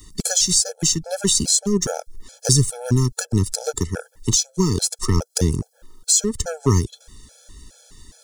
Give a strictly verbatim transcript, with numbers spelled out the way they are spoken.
because she said we should never see Snowdrop, as if we were not good enough to look at her, and she was the proud thing. Served her right.